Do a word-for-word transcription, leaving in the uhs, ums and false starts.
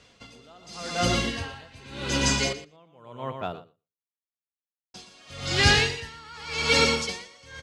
মৰণৰ কাল